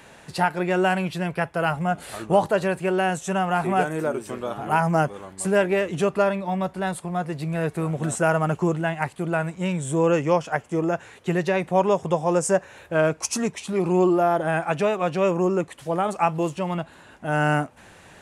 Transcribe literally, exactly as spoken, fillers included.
Chaqirganlaring uchun ham katta rahmat. Vaqt ajratganlaringiz uchun ham rahmat. Kelganinglar uchun rahmat. Rahmat. Sizlarga ijodlaring omad tilaymiz, hurmatli Jingalak T V muxlislari. Mana ko'rdilar, aktyorlarning eng zo'ri yosh aktyorlar. Kelajagi porloq, xudo xolasa, kuchli-kuchli rollar, ajoyib-ajoyib rollar kutib qolamiz. Abbosjon mana